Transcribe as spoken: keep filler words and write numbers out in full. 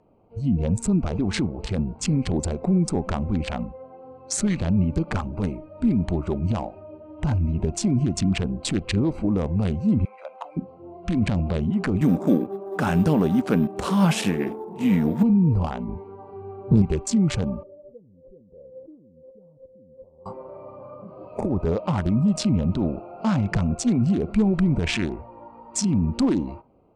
一年三百六十五天坚守在工作岗位上，虽然你的岗位并不荣耀，但你的敬业精神却折服了每一名员工，并让每一个用户感到了一份踏实与温暖。你的精神获得二零一七年度爱岗敬业标兵的是警队。